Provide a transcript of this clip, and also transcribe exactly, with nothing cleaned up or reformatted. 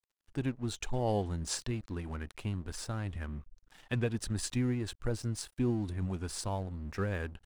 that it was tall and stately when it came beside him, and that its mysterious presence filled him with a solemn dread